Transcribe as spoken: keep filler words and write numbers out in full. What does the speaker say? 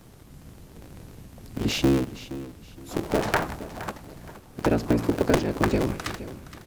Wisi super. Teraz Państwu pokażę, jak on działa.